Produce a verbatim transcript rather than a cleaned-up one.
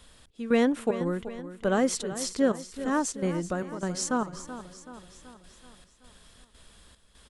He ran forward, but I stood still, fascinated by what I saw.